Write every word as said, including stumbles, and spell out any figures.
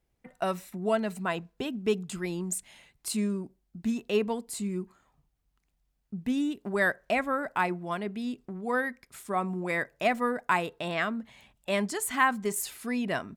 of one of my big, big dreams to be able to be wherever I want to be, work from wherever I am, and just have this freedom